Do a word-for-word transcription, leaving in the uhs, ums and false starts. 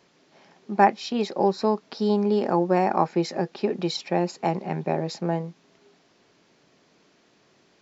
but she is also keenly aware of his acute distress and embarrassment